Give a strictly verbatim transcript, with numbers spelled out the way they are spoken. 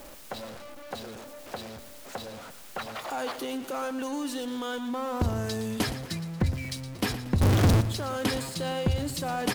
I think I'm losing my mind, trying to stay inside